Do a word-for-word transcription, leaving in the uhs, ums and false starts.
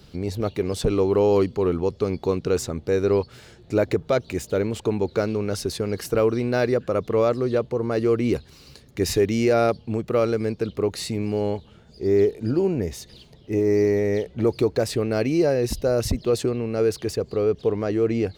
misma que no se logró hoy por el voto en contra de San Pedro Tlaquepaque. Estaremos convocando una sesión extraordinaria para aprobarlo ya por mayoría, que sería muy probablemente el próximo eh, lunes. Eh, lo que ocasionaría esta situación una vez que se apruebe por mayoría